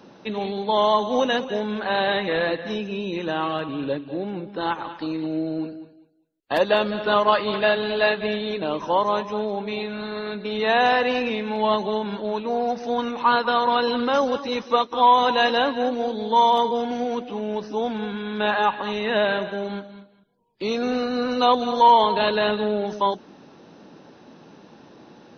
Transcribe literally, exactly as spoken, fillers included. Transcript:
الله لكم آياته لعلكم تعقلون ألم تر إلى الذين خرجوا من ديارهم وهم ألوف حذر الموت فقال لهم الله موتوا ثم أحياهم إن الله له فضل